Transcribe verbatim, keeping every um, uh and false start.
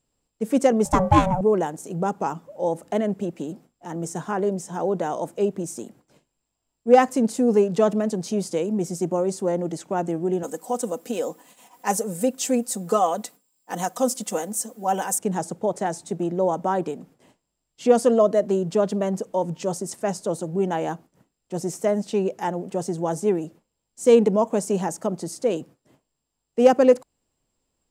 defeated Mister Ben Rowlands Igbapa of N N P P and Mister Halim Saoda of A P C. Reacting to the judgment on Tuesday, Missus Ibori Sueno described the ruling of the Court of Appeal as a victory to God and her constituents, while asking her supporters to be law-abiding. She also lauded the judgment of Justice Festus Ogwinaya, Justice Senchi, and Justice Waziri, saying democracy has come to stay. The appellate